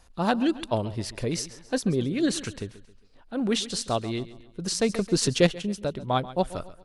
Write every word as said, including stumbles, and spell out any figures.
I had looked on his case as merely illustrative, and wished to study it for the sake of the suggestions that it might offer.